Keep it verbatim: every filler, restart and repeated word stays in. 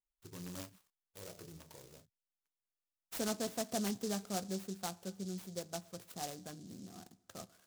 secondo me è la prima cosa. Sono perfettamente d'accordo sul fatto che non si debba forzare il bambino, ecco.